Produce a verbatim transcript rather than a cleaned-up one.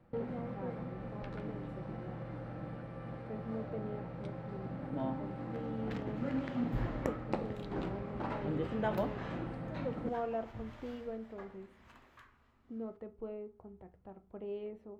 뭐? ¿Dónde 쓴다고? Como hablar contigo, entonces no te puede contactar por eso.